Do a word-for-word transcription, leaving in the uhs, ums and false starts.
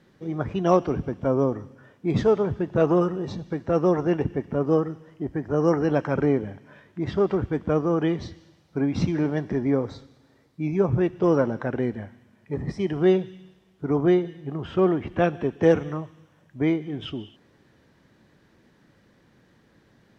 Imagina otro espectador, y ese otro espectador es espectador del espectador y espectador de la carrera, y ese otro espectador es previsiblemente Dios, y Dios ve toda la carrera, es decir, ve, pero ve en un solo instante eterno, ve en su